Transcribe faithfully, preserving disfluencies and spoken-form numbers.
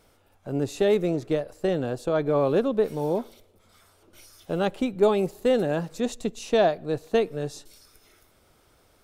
and the shavings get thinner, so I go a little bit more, and I keep going thinner just to check the thickness